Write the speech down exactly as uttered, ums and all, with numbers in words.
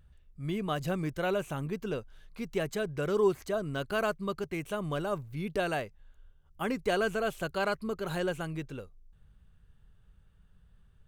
मी माझ्या मित्राला सांगितलं की त्याच्या दररोजच्या नकारात्मकतेचा मला वीट आलाय आणि त्याला जरा सकारात्मक राहायला सांगितलं.